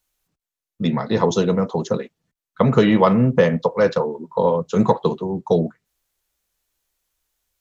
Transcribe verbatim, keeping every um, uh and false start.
連埋啲口水咁樣吐出嚟。咁佢揾病毒咧就個準確度都高嘅。